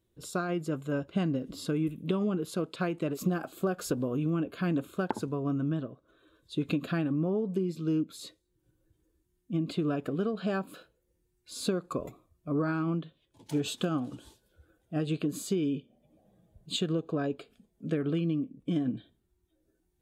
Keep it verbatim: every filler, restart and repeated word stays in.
sides of the pendant. So you don't want it so tight that it's not flexible. You want it kind of flexible in the middle. So you can kind of mold these loops into like a little half circle around your stone. As you can see, it should look like they're leaning in.